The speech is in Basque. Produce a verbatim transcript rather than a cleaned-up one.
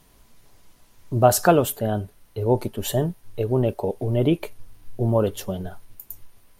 Bazkalostean egokitu zen eguneko unerik umoretsuena.